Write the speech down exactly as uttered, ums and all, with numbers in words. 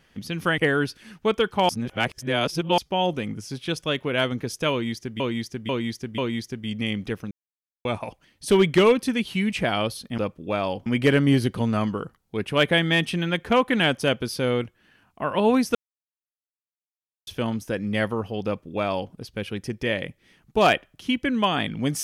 And Frank cares what they're called. Spalding. This is just like what Abbott and Costello used to be. Used to be. Used to be. Used to be named different. Well, so we go to the huge house and up well, and we get a musical number, which, like I mentioned in the Coconuts episode, are always the films that never hold up well, especially today. But keep in mind when